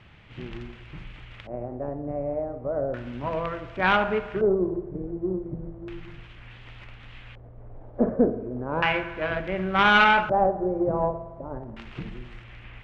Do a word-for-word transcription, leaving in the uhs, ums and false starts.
and I never more shall be true to you. United in love as we all stand.